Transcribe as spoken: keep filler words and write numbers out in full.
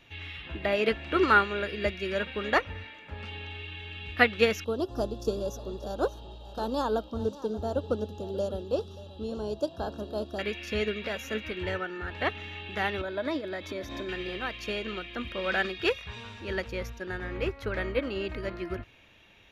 Direct మామూలు ఇలా జిగరకుండా cut చేసుకొని కర్రీ చేసేసుకుంటారు. కానీ అలా కొందరు తింటారు, కొందరు తినలేరండి. మేమైతే కాకరకాయ కర్రీ చేదు ఉంటే అస్సలు తినలేమన్నమాట. దానివల్లన ఇలా చేస్తున్నాను నేను. ఆ చేదు మొత్తం పోవడానికి ఇలా చేస్తున్నానండి. చూడండి నీట్గా జిగురు